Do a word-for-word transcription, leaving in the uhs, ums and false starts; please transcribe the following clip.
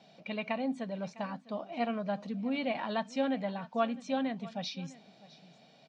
che le carenze dello Stato erano da attribuire all'azione della coalizione antifascista.